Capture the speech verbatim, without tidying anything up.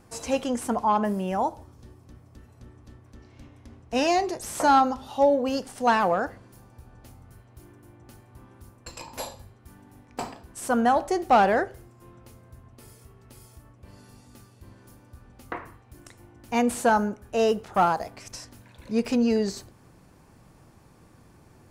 Taking some almond meal and some whole wheat flour, some melted butter, and some egg product. You can use